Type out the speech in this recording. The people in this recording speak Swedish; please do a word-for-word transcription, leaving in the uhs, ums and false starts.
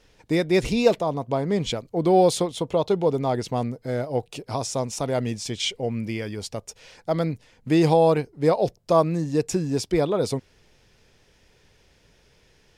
Det, det är ett helt annat Bayern München. Och då så, så pratar ju både Nagelsmann eh, och Hassan Salihamidzic om det, just att ja, men, vi har, vi har åtta, nio, tio spelare som